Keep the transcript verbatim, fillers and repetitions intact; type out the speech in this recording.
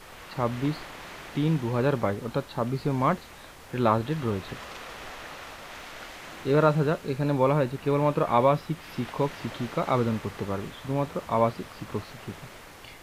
ছাব্বিশ তিন দু হাজার বাইশ অর্থাৎ ছাব্বিশে মার্চ লাস্ট ডেট রয়েছে। এবার আসা যাক, এখানে বলা হয়েছে কেবলমাত্র আবাসিক শিক্ষক শিক্ষিকা আবেদন করতে পারবে, শুধুমাত্র আবাসিক শিক্ষক শিক্ষিকা।